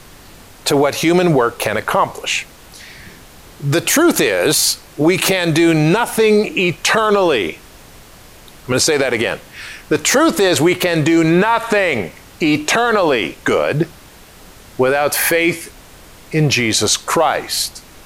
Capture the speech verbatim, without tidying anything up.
to what human work can accomplish. The truth is, we can do nothing eternally. I'm going to say that again. The truth is, we can do nothing eternally good without faith in Jesus Christ.